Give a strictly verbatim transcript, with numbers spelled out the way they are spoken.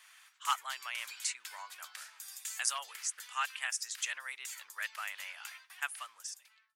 Hotline Miami two, wrong number. As always, the podcast is generated and read by an A I. Have fun listening.